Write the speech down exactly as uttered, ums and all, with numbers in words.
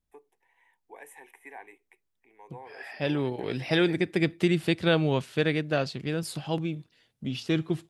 بالظبط. واسهل كتير عليك، الموضوع ما بقاش اللي هو انت حلو، محتاج الحلو انك انت جبت لي فكره موفره جدا، عشان في ناس صحابي بيشتركوا في